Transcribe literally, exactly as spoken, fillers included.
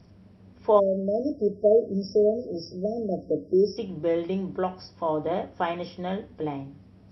For many people, insurance is one of the basic building blocks for the financial plan.